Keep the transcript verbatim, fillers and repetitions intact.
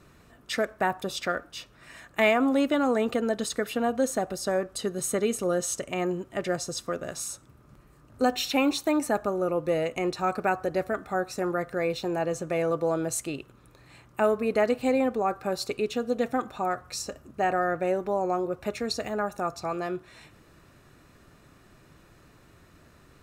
Tripp Baptist Church. I am leaving a link in the description of this episode to the city's list and addresses for this. Let's change things up a little bit and talk about the different parks and recreation that is available in Mesquite. I will be dedicating a blog post to each of the different parks that are available along with pictures and our thoughts on them.